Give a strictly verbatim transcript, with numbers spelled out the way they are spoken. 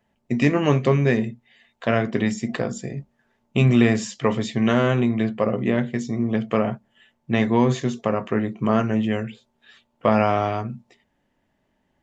Y tiene un montón de características de inglés profesional, inglés para viajes, inglés para negocios, para project managers, para